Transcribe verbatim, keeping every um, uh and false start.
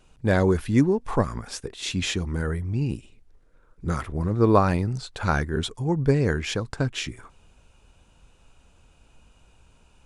Now if you will promise that she shall marry me, not one of the lions, tigers, or bears shall touch you."